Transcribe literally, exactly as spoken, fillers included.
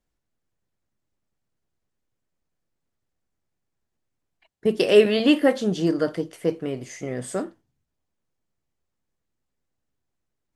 Peki evliliği kaçıncı yılda teklif etmeyi düşünüyorsun?